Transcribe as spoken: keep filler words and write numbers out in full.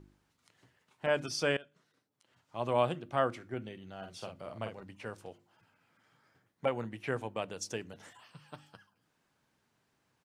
Had to say it. Although I think the Pirates are good in eighty-nine, so I might want to be careful. Might want to be careful about that statement.